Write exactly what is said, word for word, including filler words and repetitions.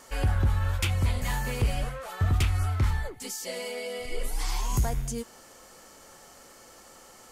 and I be dishes. But do